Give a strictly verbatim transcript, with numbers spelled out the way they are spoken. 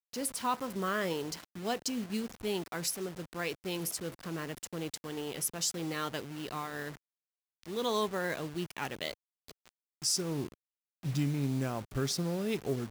just top of mind, what do you think are some of the bright things to have come out of twenty twenty, especially now that we are a little over a week out of it? So, do you mean now personally or